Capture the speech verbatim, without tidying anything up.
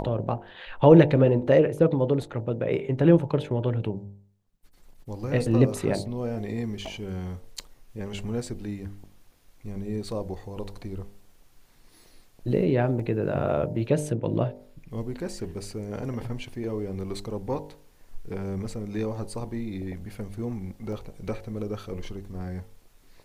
أربعة. هقول لك كمان، انت ايه سيبك من موضوع السكرابات بقى، ايه انت ليه ما فكرتش في موضوع الهدوم؟ والله يا اسطى اللبس حاسس يعني. ان هو يعني ايه مش يعني مش مناسب ليا. يعني ايه صعب وحواراته كتيرة. ليه يا عم كده؟ ده بيكسب والله. هو بيكسب بس انا ما فهمش فيه قوي يعني الاسكرابات. آه، مثلا ليا واحد صاحبي بيفهم فيهم، ده احت- ده احتمال ادخله شريك معايا.